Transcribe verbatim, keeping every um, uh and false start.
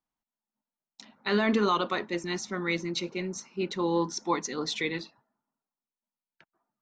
I learned a lot about business from raising chickens, he told Sports Illustrated.